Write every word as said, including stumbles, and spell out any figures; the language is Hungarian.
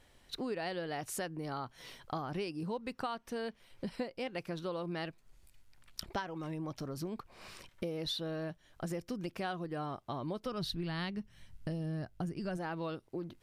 és újra elő lehet szedni a, a régi hobbikat. Érdekes dolog, mert párommal mi motorozunk, és azért tudni kell, hogy a, a motoros világ az igazából úgy